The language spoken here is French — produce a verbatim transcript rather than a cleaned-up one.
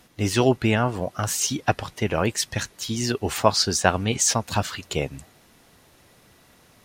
Les Européens vont ainsi apporter leur expertise aux forces armées centrafricaines.